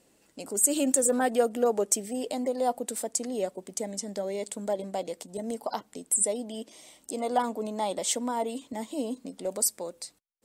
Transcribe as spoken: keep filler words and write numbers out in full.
Nikusihi mtazamaji wa Global T V, endelea kutufuatilia kupitia mitandao yetu mbalimbali ya kijamii kwa updates zaidi. Jina langu ni Naila Shomari na hii ni Global Sport.